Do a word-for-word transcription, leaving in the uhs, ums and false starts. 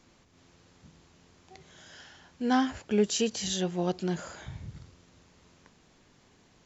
на включить животных